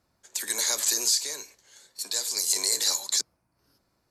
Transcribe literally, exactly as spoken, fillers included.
They're going to have thin skin. And definitely you need help.